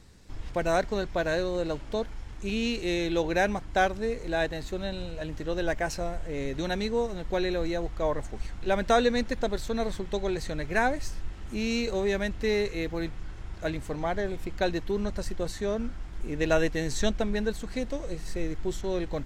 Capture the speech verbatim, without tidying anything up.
para dar con el paradero del autor y eh, lograr más tarde la detención en, al interior de la casa eh, de un amigo en el cual él había buscado refugio. Lamentablemente esta persona resultó con lesiones graves y obviamente eh, por, al informar el fiscal de turno esta situación y de la detención también del sujeto, eh, se dispuso el contrato.